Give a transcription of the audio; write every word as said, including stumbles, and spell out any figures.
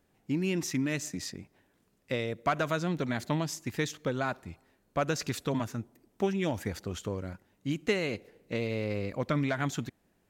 είναι η ενσυναίσθηση. Ε, πάντα βάζαμε τον εαυτό μας στη θέση του πελάτη. Πάντα σκεφτόμασταν πώς νιώθει αυτός τώρα. Είτε ε, όταν μιλάγαμε στο